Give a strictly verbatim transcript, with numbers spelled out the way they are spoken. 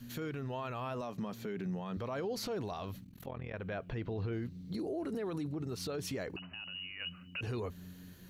Food and wine. I love my food and wine, but I also love finding out about people who you ordinarily wouldn't associate with, who are